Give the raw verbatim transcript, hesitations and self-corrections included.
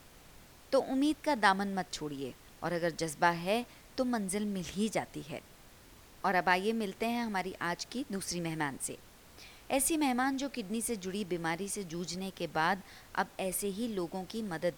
तो उम्मीद का दामन मत छोड़िए, और अगर जज्बा है तो मंजिल मिल ही जाती है। और अब आइए मिलते हैं हमारी आज की दूसरी मेहमान से। ऐसी मेहमान जो किडनी से जुड़ी बीमारी से जूझने के बाद अब ऐसे ही लोगों की मदद